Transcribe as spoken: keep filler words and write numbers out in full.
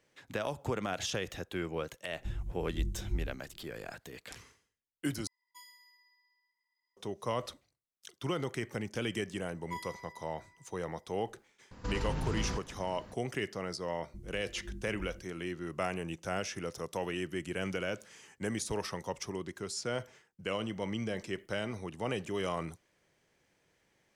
De akkor már sejthető volt-e, hogy itt mire megy ki a játék? Üdvözlőket! Tulajdonképpen itt elég egy irányba mutatnak a folyamatok, még akkor is, hogyha konkrétan ez a Recsk területén lévő bányanyitás, illetve a tavalyi évvégi rendelet nem is szorosan kapcsolódik össze, de annyiban mindenképpen, hogy van egy olyan